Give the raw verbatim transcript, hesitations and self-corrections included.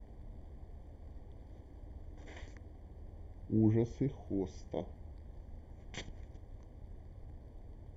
ужасы хоста